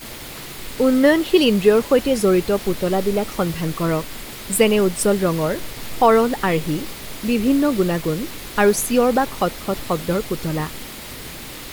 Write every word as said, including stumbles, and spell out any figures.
উন্নয়নশীল ইন্দ্ৰিয়ৰ সৈতে জড়িত পুতলাবিলাক সন্ধান কৰক, যেনে উজ্জ্বল ৰঙৰ, সৰল আৰ্হি, বিভিন্ন গুণাগুণ আৰু চিঞৰ বা খটখট শব্দৰ পুতলা।